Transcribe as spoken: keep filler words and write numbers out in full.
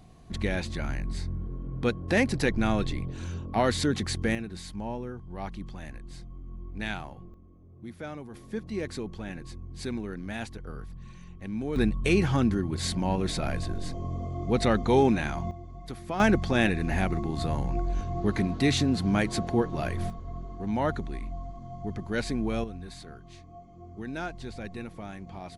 gas giants. But thanks to technology, our search expanded to smaller, rocky planets. Now, we found over fifty exoplanets similar in mass to Earth, and more than eight hundred with smaller sizes. What's our goal now? To find a planet in the habitable zone where conditions might support life. Remarkably, we're progressing well in this search. We're not just identifying possible